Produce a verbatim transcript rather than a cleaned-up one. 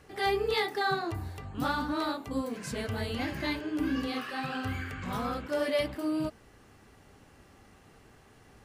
కన్యక మహాపూజ్యమైన కన్యక మా కొరకు